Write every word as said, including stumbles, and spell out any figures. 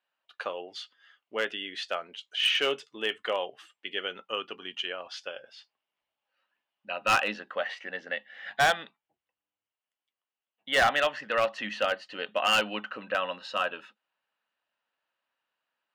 Coles, where do you stand? Should Live Golf be given O W G R status? Now that is a question, isn't it? Um, yeah, I mean, obviously there are two sides to it, but I would come down on the side of